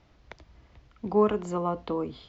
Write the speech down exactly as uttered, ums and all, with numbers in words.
город золотой